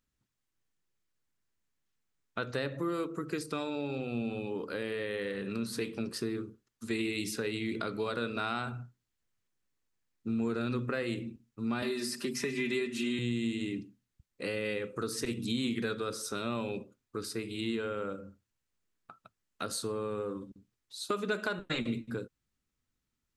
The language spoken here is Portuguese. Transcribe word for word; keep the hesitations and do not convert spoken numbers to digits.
Até por, por questão, é, não sei como que você vê isso aí agora na morando para aí, mas o que que você diria de é, prosseguir graduação, prosseguir a, a sua, sua vida acadêmica?